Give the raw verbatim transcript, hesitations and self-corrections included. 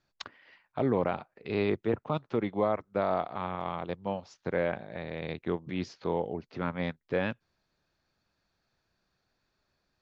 Allora, eh, per quanto riguarda ah, le mostre eh, che ho visto ultimamente,